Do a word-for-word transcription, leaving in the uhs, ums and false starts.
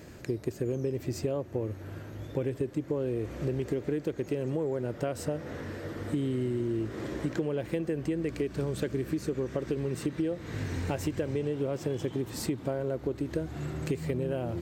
que, que se ven beneficiados por, por este tipo de, de microcréditos que tienen muy buena tasa y, y como la gente entiende que esto es un sacrificio por parte del municipio, así también ellos hacen el sacrificio y pagan la cuotita que genera